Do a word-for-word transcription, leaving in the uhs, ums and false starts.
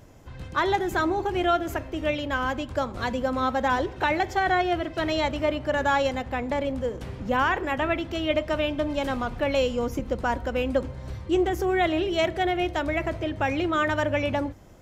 அல்லது சமூக விரோத சக்திகளின் ஆதிக்கம் அதிகமாவதால் கள்ளச்சாராய விற்பனை அதிகரிக்கிறதா என கண்டறிந்து யார் நடவடிக்கை எடுக்க வேண்டும் என மக்களே யோசித்து பார்க்க வேண்டும். இந்த சூழலில் ஏற்கனவே தமிழகத்தில் பள்ளி மாணவர்களிடம்